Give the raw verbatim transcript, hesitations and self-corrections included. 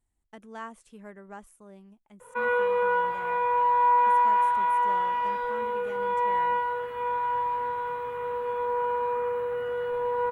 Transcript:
At last he heard a rustling and sniffing here and there. His heart stood still, then pounded again in terror.